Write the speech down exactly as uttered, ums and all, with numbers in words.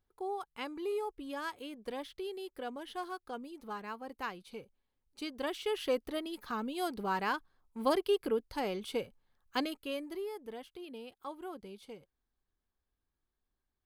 લોકો એમ્બલિયોપિયા એ દૃષ્ટિની ક્રમશઃ કમી દ્વારા વર્તાય છે, જે દૃશ્ય ક્ષેત્રની ખામીઓ દ્વારા વર્ગીકૃત થયેલ છે અને કેન્દ્રીય દૃષ્ટિને અવરોધે છે.